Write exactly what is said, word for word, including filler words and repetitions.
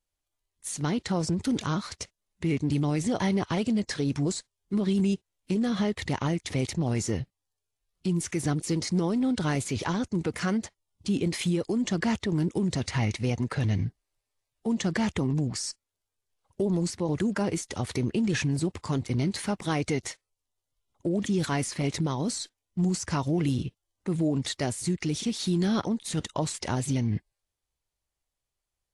zweitausendacht bilden die Mäuse eine eigene Tribus, Morini, innerhalb der Altweltmäuse. Insgesamt sind neununddreißig Arten bekannt, die in vier Untergattungen unterteilt werden können. Untergattung Mus. Omus burduga ist auf dem indischen Subkontinent verbreitet. O. die Reisfeldmaus, Mus caroli, bewohnt das südliche China und Südostasien.